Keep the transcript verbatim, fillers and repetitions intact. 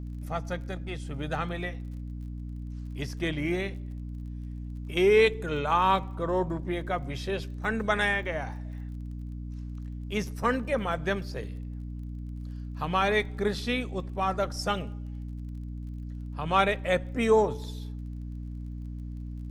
Infrastructure की सुविधा मिले, इसके लिए एक लाख करोड़ रुपए का विशेष फंड बनाया गया है। इस फंड के माध्यम से हमारे कृषि उत्पादक संघ, हमारे एफ पी ओज़